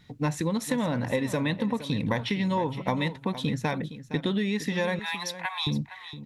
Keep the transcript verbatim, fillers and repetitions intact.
Na segunda semana, eles aumentam um pouquinho, bate de novo, aumenta um pouquinho, sabe? E tudo isso gera ganhos pra mim.